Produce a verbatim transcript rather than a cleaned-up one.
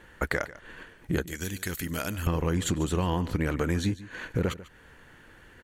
يأتي ذلك فيما أنهى رئيس الوزراء أنتوني ألبانيزي